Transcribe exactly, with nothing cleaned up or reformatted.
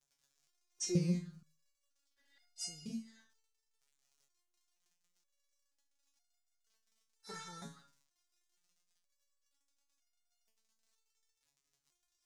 Sí, sí, ajá,